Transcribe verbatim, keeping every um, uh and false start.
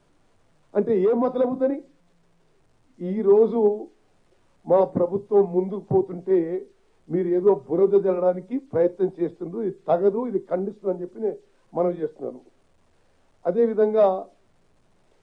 అంటే ఏం మతలబుతని ఈరోజు మా ప్రభుత్వం ముందుకు పోతుంటే మీరు ఏదో బురద జల్లడానికి ప్రయత్నం చేస్తున్నారు. ఇది తగదు, ఇది ఖండిస్తుందని చెప్పి మనం చేస్తున్నాను. అదేవిధంగా